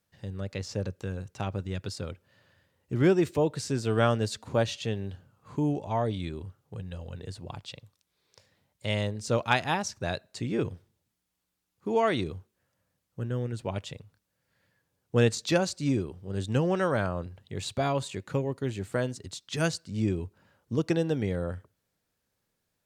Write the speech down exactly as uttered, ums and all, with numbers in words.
And like I said at the top of the episode, it really focuses around this question, who are you when no one is watching? And so I ask that to you. Who are you when no one is watching? When it's just you, when there's no one around, your spouse, your coworkers, your friends, it's just you looking in the mirror.